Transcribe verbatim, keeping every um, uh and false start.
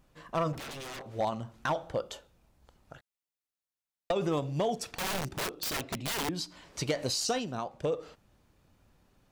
and I'm giving out one output. So there are multiple inputs I could use to get the same output.